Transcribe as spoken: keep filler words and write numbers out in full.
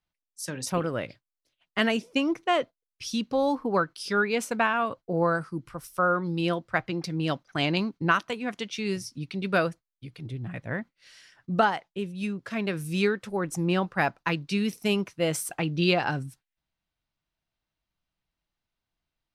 so to speak. Totally. And I think that people who are curious about or who prefer meal prepping to meal planning, not that you have to choose, you can do both, you can do neither. But if you kind of veer towards meal prep, I do think this idea of